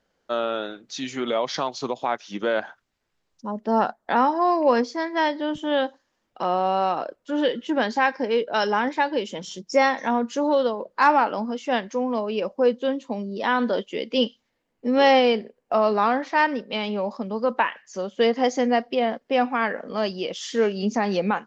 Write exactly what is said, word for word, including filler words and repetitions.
嗯，继续聊上次的话题呗。好的，然后我现在就是，呃，就是剧本杀可以，呃，狼人杀可以选时间，然后之后的阿瓦隆和血染钟楼也会遵从一样的决定，因对，为呃狼人杀里面有很多个板子，所以它现在变变化人了，也是影响也蛮